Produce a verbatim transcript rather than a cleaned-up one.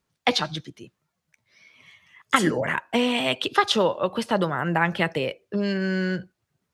È ChatGPT. Allora, ehm, chi faccio questa domanda anche a te, mhmm